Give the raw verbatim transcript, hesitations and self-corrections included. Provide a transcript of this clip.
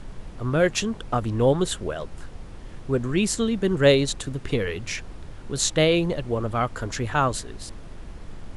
a merchant of enormous wealth, who had recently been raised to the peerage, was staying at one of our country houses.